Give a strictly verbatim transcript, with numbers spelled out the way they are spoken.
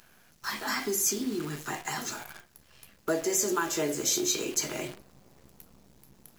Like, I haven't seen you in forever. But this is my transition shade today.